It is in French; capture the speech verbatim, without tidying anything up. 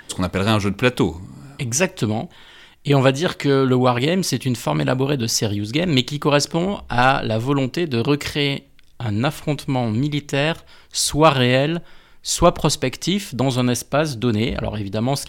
ce qu'on appellerait un jeu de plateau. Exactement. Et on va dire que le wargame, c'est une forme élaborée de serious game, mais qui correspond à la volonté de recréer un affrontement militaire, soit réel, soit prospectif, dans un espace donné. Alors évidemment, ce